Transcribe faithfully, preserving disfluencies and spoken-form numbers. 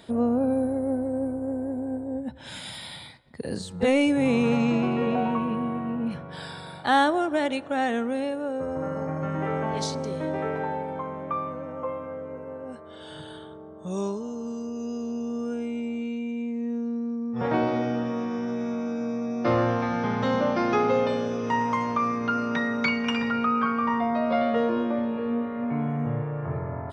'Cause baby, I already cried a river. Yes, you did. Oh.